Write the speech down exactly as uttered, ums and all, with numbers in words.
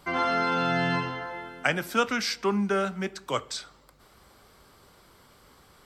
Eine Viertelstunde mit Gott.